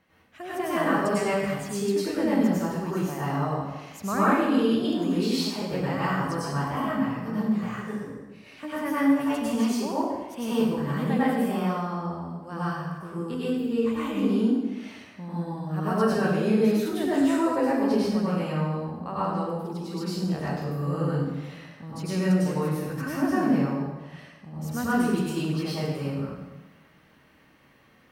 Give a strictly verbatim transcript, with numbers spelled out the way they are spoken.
항상 아버지랑 같이 출근하면서 듣고 있어요. 스마트리 잉글리쉬 할 때마다 아버지와 따라 말곤 합니다. 항상 파이팅 하시고 새해 복 많이 받으세요. 와, 구일일팔님 어, 아버지와 매일매일 소중한 추억을 하고 계시는 거네요. 아, 너무 보기 좋으십니다, 두 분. 어, 지금 제 머릿속에 딱 상상돼요. 스마트 비티 잉글리쉬 할 때